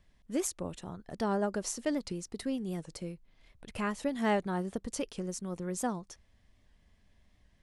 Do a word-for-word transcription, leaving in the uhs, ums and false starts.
This brought on a dialogue of civilities between the other two, but Catherine heard neither the particulars nor the result.